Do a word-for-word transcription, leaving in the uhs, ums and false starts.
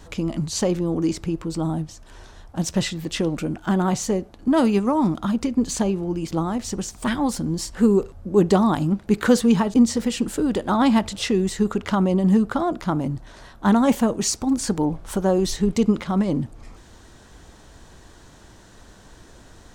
and saving all these people's lives, and especially the children. And I said, no, you're wrong. I didn't save all these lives. There was thousands who were dying because we had insufficient food, and I had to choose who could come in and who can't come in. And I felt responsible for those who didn't come in.